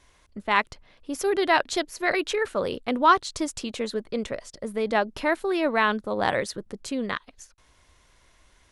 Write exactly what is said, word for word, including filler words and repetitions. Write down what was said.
In fact, he sorted out chips very cheerfully and watched his teachers with interest as they dug carefully around the letters with the two knives.